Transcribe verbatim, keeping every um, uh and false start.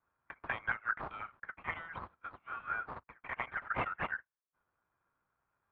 contain networks of computers as well as computing infrastructure.